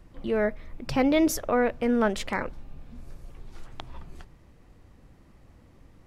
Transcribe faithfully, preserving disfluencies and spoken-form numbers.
your attendance or in lunch count.